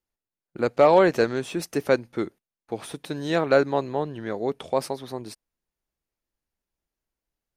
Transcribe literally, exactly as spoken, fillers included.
La parole est à Monsieur Stéphane Peu, pour soutenir l'amendement numéro trois cent soixante-dix-sept.